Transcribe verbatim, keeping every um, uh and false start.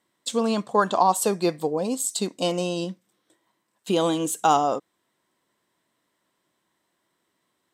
It's really important to also give voice to any feelings of